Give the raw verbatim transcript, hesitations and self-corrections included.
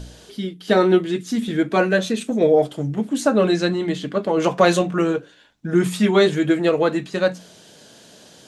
qui, qui a un objectif, il veut pas le lâcher. Je trouve qu'on on retrouve beaucoup ça dans les animés. Je sais pas, tant- genre par exemple le Luffy, ouais, je veux devenir le roi des pirates.